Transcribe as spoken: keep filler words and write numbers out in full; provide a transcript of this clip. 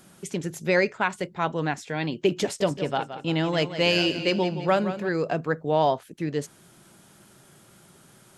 Teams, it's very classic Pablo Mastroeni. They just don't give up, up, you know, you know like, like they, they, they will they run, run through a brick wall through this